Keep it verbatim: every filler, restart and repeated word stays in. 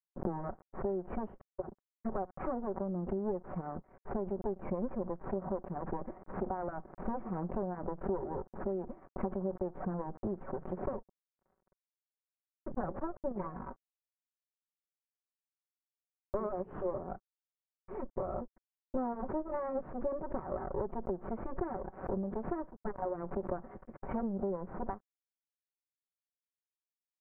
活，所以确实它的智慧功能就越强，所以就对全球的气候调节起到了非常重要的作用，所以它就会被称为地球之肺。小聪明呀，我说我那接下来时间不早了，我就得去睡觉了，我们就下次再来玩这个猜谜的游戏吧。